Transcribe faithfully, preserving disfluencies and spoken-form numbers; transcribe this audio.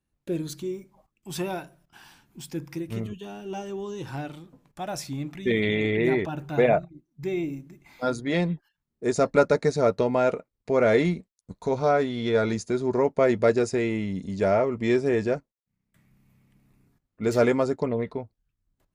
Pero es que, o sea, ¿usted cree que yo Mm, ya la debo dejar para siempre y, y- y sí, vea, apartarme de, de- más bien, esa plata que se va a tomar por ahí, coja y aliste su ropa y váyase y, y ya, olvídese de ella. Le sale más económico.